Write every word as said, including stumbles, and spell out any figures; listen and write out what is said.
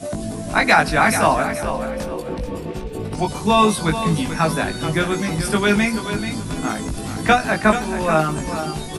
I got you. I, I saw it. I saw it. We'll close with. Can you? How's that? You good with me? You still with me? All right. Cut a couple. Um,